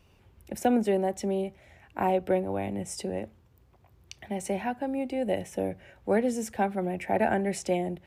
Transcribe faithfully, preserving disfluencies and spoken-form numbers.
if someone's doing that to me, I bring awareness to it. And I say, how come you do this? Or where does this come from? And I try to understand